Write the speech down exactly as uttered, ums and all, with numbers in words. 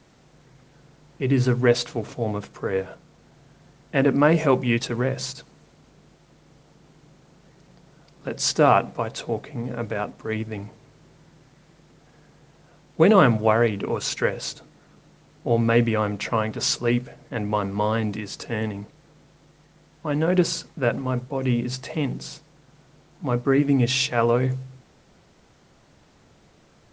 It is a restful form of prayer, and it may help you to rest. Let's start by talking about breathing. When I'm worried or stressed, or maybe I'm trying to sleep and my mind is turning, I notice that my body is tense. My breathing is shallow.